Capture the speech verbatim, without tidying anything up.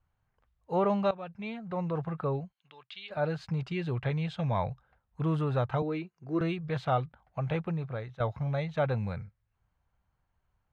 औरंगाबादनि दन्दरफोरखौ द'थि आरो स्निथि जौथाइनि समाव रुजुजाथावै गुरै बेसाल्ट अन्थाइफोरनिफ्राय जावखांनाय जादोंमोन।